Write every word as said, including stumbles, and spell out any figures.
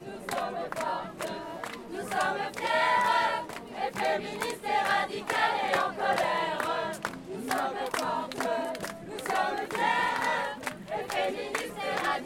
Nous sommes fortes, nous sommes fières, et féministes et radicales et en colère. Nous sommes fortes, nous sommes fières, et féministes et radicales.